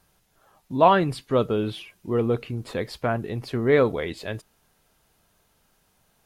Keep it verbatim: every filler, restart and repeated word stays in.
Lyons Brothers were looking to expand into railways and